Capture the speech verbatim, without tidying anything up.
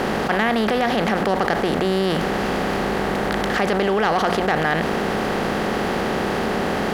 ก่อนหน้านี้ก็ยังเห็นทำตัวปกติดีใครจะไม่รู้หรอว่าเขาคิดแบบนั้น